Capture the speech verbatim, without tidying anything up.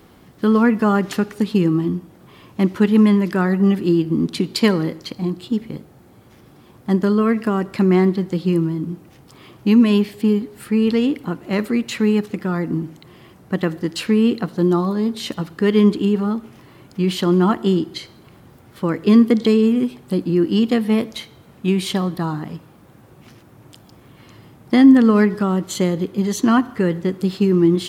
The Lord God took the human and put him in the Garden of Eden to till it and keep it. And the Lord God commanded the human, "You may feed freely of every tree of the garden, but of the tree of the knowledge of good and evil you shall not eat, for in the day that you eat of it, you shall die." Then the Lord God said, "It is not good that the human